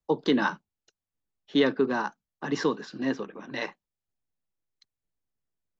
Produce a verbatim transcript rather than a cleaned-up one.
大きな飛躍がありそうですね、それはね。